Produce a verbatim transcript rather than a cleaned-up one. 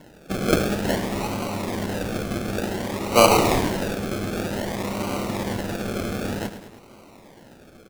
ก็